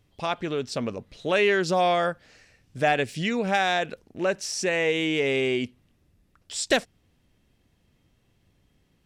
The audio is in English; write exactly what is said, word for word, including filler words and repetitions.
popular some of the players are, that if you had, let's say, a Steph